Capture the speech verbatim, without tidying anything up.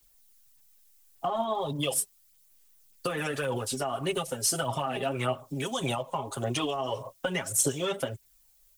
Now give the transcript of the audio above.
哦，有，对对对，我知道那个粉丝的话，要你要，如果你要放，可能就要分两次，因为粉